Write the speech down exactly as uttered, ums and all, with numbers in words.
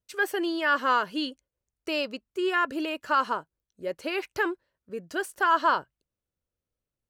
अविश्वसनीयाः हि ते वित्तीयाभिलेखाः, यथेष्टं विध्वस्ताः।